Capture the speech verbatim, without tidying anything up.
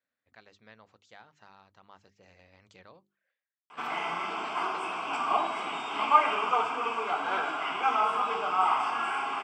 καλεσμένο Φωτιά, θα τα μάθετε εν καιρό.